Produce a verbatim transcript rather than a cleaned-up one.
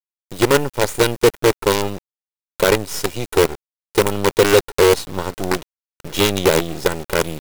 یمن فصلن پہ پہ کٲم کرٕنۍ صحیح کٔر تِمن متعلق ٲس محدوٗد جینیٲیی زانکاری